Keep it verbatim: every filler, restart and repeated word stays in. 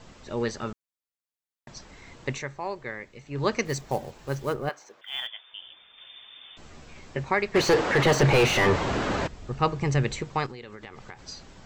It's always of but Trafalgar, if you look at this poll, let's let, let's the party participation, Republicans have a two-point lead over Democrats.